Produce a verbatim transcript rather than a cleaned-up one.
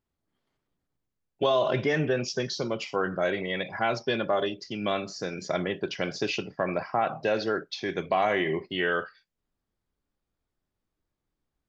Well, again, Vince, thanks so much for inviting me. And it has been about eighteen months since I made the transition from the hot desert to the bayou here.